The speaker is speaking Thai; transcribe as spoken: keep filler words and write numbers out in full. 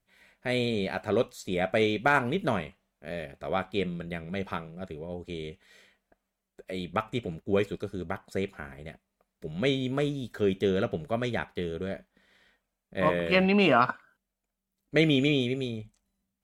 ให้อรรถรสเสียไปบ้างนิดหน่อยเออแต่ว่าเกมมันยังไม่พังก็ถือว่าโอเคไอ้บั๊กที่ผมกลัวที่สุดก็คือบั๊กเซฟหายเนี่ยผมไม่ไม่เคยเจอแล้วผมก็ไม่อยากเจอด้วยเออเกมนี้มีเหรอไม่มีไม่มีไม่มี